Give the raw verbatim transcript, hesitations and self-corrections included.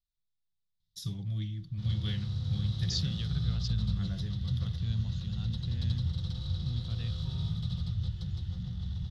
Estuvo muy, muy bueno, muy Sí, yo interesante. creo que va a ser un, Ojalá sea un buen un partido. partido emocionante, muy parejo.